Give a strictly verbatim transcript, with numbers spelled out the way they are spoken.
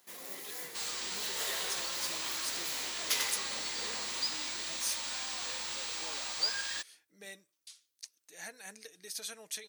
Men han, han lister sådan nogle ting